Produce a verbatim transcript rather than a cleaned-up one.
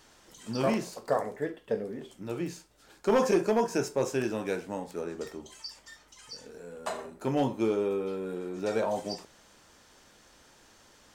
Novice. En quarante-huit, tu étais novice. Novice. Comment que, comment que ça se passait les engagements sur les bateaux? euh, Comment que vous avez rencontré?